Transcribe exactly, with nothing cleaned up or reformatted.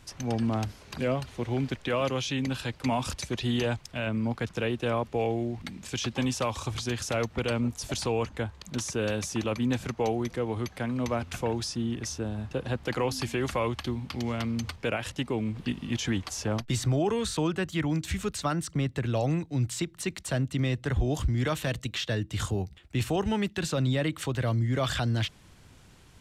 wo man ja, vor hundert Jahren wahrscheinlich hat gemacht, für hier ähm, auch Getreideanbau, verschiedene Sachen für sich selber ähm, zu versorgen. Es äh, sind Lawinenverbauungen, die heute noch wertvoll sind. Es äh, hat eine grosse Vielfalt und, und ähm, Berechtigung in, in der Schweiz. Ja. Bis morgen soll die rund fünfundzwanzig Meter lang und siebzig Zentimeter hoch Myra fertiggestellt kommen, bevor man mit der Sanierung von der Amyra kann